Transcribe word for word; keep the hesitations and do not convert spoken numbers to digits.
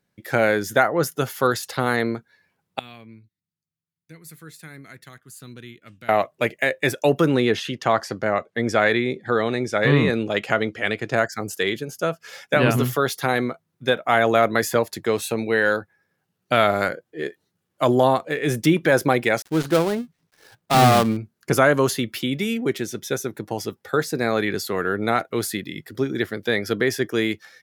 because that was the first time um that was the first time I talked with somebody about, like, a- as openly as she talks about anxiety, her own anxiety, Mm. and like having panic attacks on stage and stuff. That was Yeah. the first time that I allowed myself to go somewhere uh it, a lot as deep as my guest was going. Um because I have O C P D, which is obsessive compulsive personality disorder, not O C D, completely different thing. So basically